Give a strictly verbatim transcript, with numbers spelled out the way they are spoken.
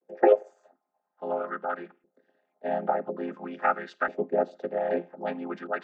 Hello, everybody. And I believe we have a special guest today. Lainey, would you like